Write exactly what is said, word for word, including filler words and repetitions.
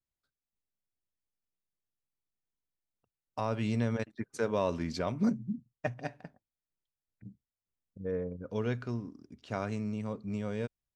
Abi yine Matrix'e bağlayacağım. Ee, Oracle kahin Neo, Neo'ya